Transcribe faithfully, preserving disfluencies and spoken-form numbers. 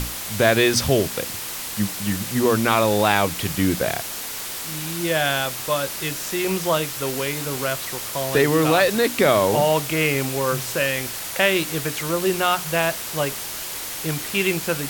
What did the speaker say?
That is holding. You, you, you are not allowed to do that. Yeah, but it seems like the way the refs were calling They were letting it go. All game were saying, hey, if it's really not that, like, impeding to the